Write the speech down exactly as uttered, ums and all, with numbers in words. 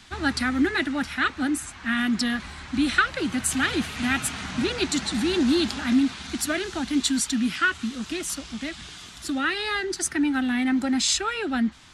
Whatever, no matter what happens, and uh, be happy. That's life. That's we need to. We need. I mean, it's very important. Choose to be happy. Okay. So okay. So why I'm just coming online. I'm gonna show you one.